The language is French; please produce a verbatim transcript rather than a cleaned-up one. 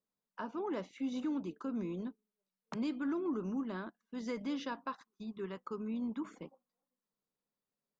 Avant la fusion des communes, Néblon-le-Moulin faisait déjà partie de la commune d'Ouffet.